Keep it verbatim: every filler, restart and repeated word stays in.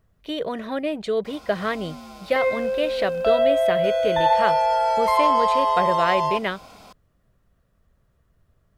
कि उन्होंने जो भी कहानी, या उनके शब्दों में साहित्य लिखा, उसे मुझे पढ़वाए बिना